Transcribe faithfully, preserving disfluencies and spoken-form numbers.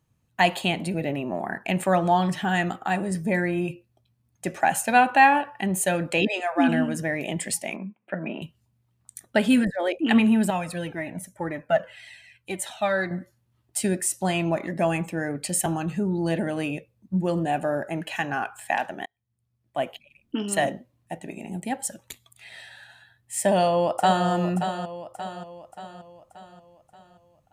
I can't do it anymore. And for a long time, I was very depressed about that. And so dating a runner mm-hmm. was very interesting for me. But he was really, I mean, he was always really great and supportive, but it's hard to explain what you're going through to someone who literally will never and cannot fathom it, like mm-hmm. said at the beginning of the episode. So, um, oh, oh, oh, oh, oh.